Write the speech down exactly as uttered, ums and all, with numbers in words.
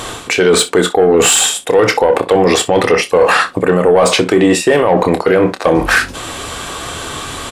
через поисковую строчку, а потом уже смотришь, что, например, у вас четыре и семь, а у конкурента там